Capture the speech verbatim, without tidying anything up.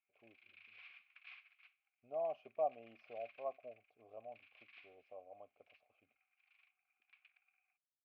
tout. Non, je sais pas, mais il se rend pas compte vraiment du truc que ça va vraiment être catastrophique.